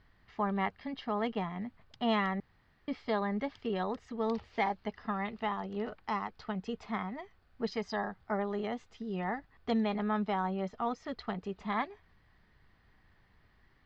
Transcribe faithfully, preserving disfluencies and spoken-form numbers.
Format Control again, and to fill in the fields, we'll set the current value at twenty ten, which is our earliest year. The minimum value is also twenty ten.